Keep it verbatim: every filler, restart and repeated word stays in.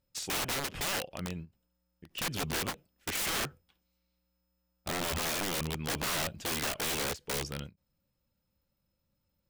slide down the pole. I mean, the kids would love it, for sure. I don't know how anyone wouldn't love that until you got older, I suppose, then it